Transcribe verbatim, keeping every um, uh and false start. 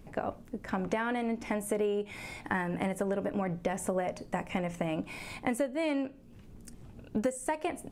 Go. Come down in intensity, um, and it's a little bit more desolate, that kind of thing. And so then the second